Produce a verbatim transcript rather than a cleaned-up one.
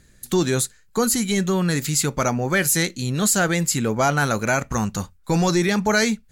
estudios, consiguiendo un edificio para moverse y no saben si lo van a lograr pronto. Como dirían por ahí,